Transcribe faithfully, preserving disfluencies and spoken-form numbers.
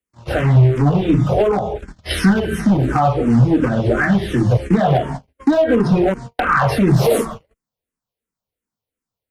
很容易脱落，失去它本质的原始的面貌。这种情况大气